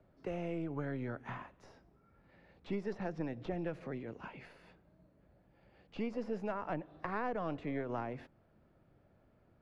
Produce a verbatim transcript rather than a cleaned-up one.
Stay where you're at. Jesus has an agenda for your life. Jesus is not an add-on to your life.